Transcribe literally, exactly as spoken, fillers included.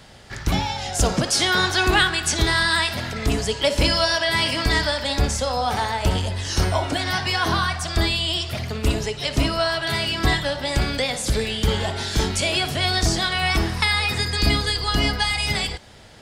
So put your arms around me tonight. Let the music lift you up like you've never been so high. Open up your heart to me. Let the music lift you up like you've never been this free. Till you feel the sun.